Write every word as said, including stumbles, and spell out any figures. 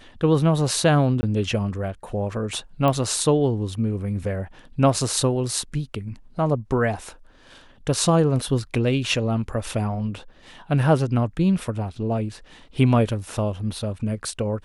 There was not a sound in the Jondrette quarters, not a soul was moving there, not a soul speaking, not a breath. The silence was glacial and profound, and had it not been for that light, he might have thought himself next door